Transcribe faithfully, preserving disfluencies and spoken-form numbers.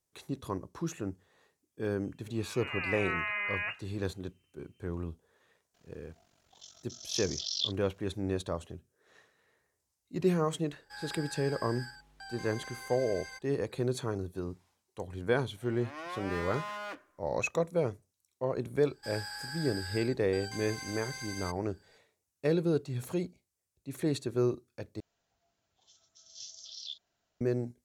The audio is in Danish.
knitren og puslen, øh, det er fordi, jeg sidder på et lagen, og det hele er sådan lidt bøvlet. Øh, det ser vi, om det også bliver sådan næste afsnit. I det her afsnit, så skal vi tale om det danske forår. Det er kendetegnet ved dårligt vejr selvfølgelig, som det jo er, og også godt vejr, og et væld af forvirrende helligdage med mærkelige navne. Alle ved, at de har fri. De fleste ved, at det men